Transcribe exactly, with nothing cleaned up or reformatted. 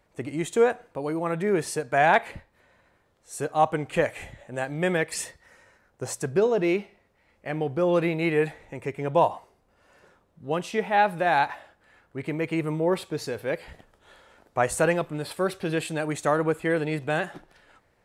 to get used to it. But what we want to do is sit back, sit up and kick. And that mimics the stability and mobility needed in kicking a ball. Once you have that, we can make it even more specific by setting up in this first position that we started with here, the knees bent.